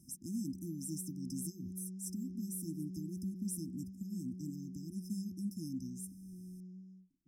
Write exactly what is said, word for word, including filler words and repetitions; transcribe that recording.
and irresistible desserts. Start by saving thirty-three percent with Prime on all body care and candies.